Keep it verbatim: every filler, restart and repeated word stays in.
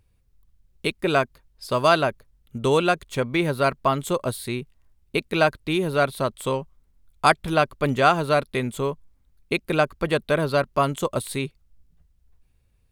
ਇੱਕ ਲੱਖ, ਸਵਾ ਲੱਖ, ਦੋ ਲੱਖ ਛੱਬੀ ਹਜ਼ਾਰ ਪੰਜ ਸੌ ਅੱਸੀ, ਇੱਕ ਲੱਖ ਤੀਹ ਹਜ਼ਾਰ ਸੱਤ ਸੌ, ਅੱਠ ਲੱਖ ਪੰਜਾਹ ਹਜ਼ਾਰ ਤਿੰਨ ਸੌ, ਇੱਕ ਲੱਖ ਪਝੱਤਰ ਹਜ਼ਾਰ ਪੰਜ ਸੌ ਅੱਸੀ।